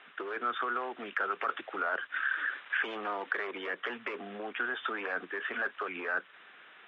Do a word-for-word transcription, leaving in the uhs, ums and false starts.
Tuve no solo mi caso particular, sino creería que el de muchos estudiantes en la actualidad,